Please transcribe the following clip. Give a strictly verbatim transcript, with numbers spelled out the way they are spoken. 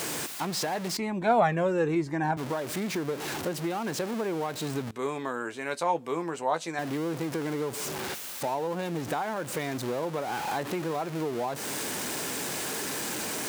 I'm sad to see him go. I know that he's going to have a bright future, but let's be honest, everybody watches the boomers. You know, it's all boomers watching that. Do you really think they're going to go f- follow him? His diehard fans will, but I, I think a lot of people watch.